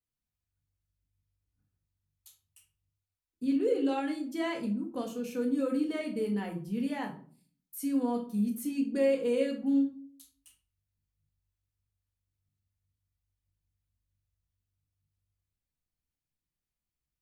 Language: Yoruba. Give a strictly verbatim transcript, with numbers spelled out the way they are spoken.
Ìlú Ìlọrin jẹ́ ìlú kan ṣoṣo ní orílẹ̀-èdè Nàìjíríà tí wọn kìí tí gbé eégún.